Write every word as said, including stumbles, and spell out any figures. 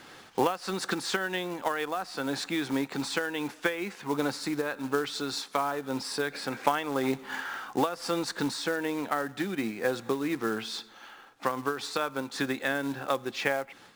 Lessons concerning, or a lesson, excuse me, concerning faith. We're going to see that in verses five and six. And finally, lessons concerning our duty as believers from verse seven to the end of the chapter.